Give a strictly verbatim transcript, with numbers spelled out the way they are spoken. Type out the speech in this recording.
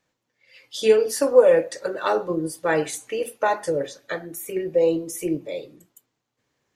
He also worked on albums by Steve Bators and Sylvain Sylvain.